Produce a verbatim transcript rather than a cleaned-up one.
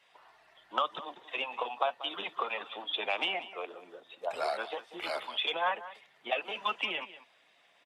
no todos serían compatibles con el funcionamiento de la universidad. Claro, la universidad tiene claro. que funcionar y al mismo tiempo